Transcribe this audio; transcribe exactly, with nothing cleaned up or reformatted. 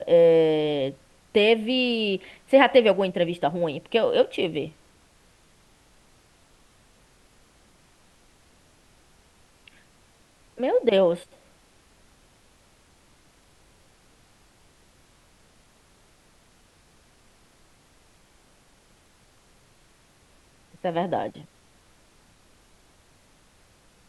É, teve. Você já teve alguma entrevista ruim? Porque eu, eu tive. Meu Deus. Isso é verdade.